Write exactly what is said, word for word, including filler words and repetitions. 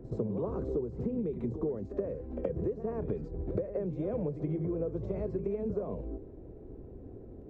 some blocks so his teammate can score instead. If this happens, BetMGM wants to give you another chance at the end zone.